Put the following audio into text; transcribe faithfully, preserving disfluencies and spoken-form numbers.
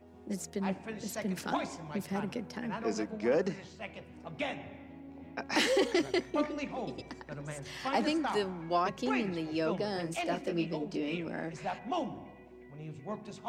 It's been, it's been fun. We've had a good time. Is it good? Again. I think the walking and the yoga and stuff that we've been doing where